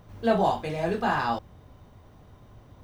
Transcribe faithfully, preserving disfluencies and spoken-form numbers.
เราบอกไปแล้วหรือเปล่า